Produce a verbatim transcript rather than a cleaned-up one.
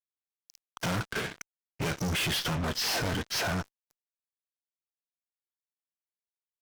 Tak, jak musi stonąć serce.